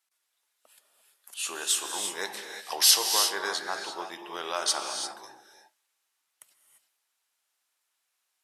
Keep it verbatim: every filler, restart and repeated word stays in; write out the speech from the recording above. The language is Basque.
Zure zurrungek auzokoak ere esnatuko dituela esango nuke.